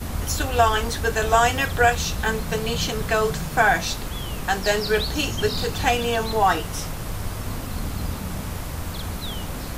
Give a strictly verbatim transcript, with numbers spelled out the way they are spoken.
so lines with a liner brush and Venetian gold first, and then repeat with titanium white.